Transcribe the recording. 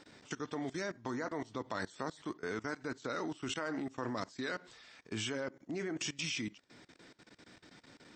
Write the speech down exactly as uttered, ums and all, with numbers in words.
Czego to mówię? Bo jadąc do Państwa w R D C usłyszałem informację, że nie wiem czy dzisiaj